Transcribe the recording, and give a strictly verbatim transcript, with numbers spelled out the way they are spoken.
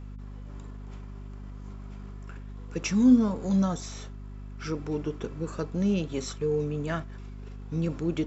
Почему у нас же будут выходные, если у меня не будет